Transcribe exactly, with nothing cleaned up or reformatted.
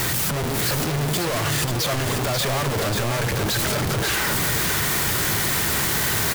Mutta se on ihan kiva, mutta se on niin täysin arvoton sen merkityksen.